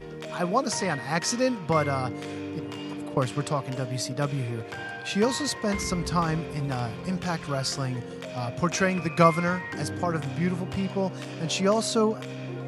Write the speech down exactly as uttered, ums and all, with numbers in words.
I want to say on accident, but uh, you know, of course, we're talking W C W here. She also spent some time in uh, Impact Wrestling, uh, portraying the Governor as part of the Beautiful People, and she also